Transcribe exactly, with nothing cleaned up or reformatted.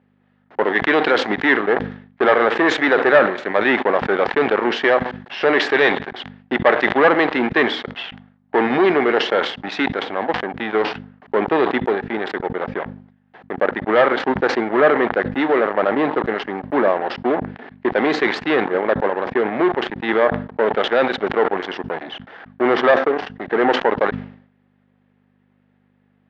Por lo que quiero transmitirle que las relaciones bilaterales de Madrid con la Federación de Rusia son excelentes y particularmente intensas, con muy numerosas visitas en ambos sentidos, con todo tipo de fines de cooperación. En particular, resulta singularmente activo el hermanamiento que nos vincula a Moscú, que también se extiende a una colaboración muy positiva con otras grandes metrópolis de su país. Unos lazos que queremos fortalecer.